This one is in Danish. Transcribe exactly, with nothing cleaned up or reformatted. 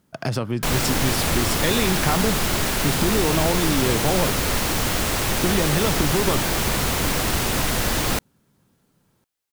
Altså, hvis, hvis, hvis, hvis alle ens kampe bliver spillet under ordentlige uh, forhold, så vil jeg hellere spille fodbold.